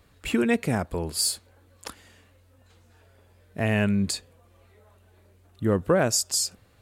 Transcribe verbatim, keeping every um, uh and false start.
Punic apples. And your breasts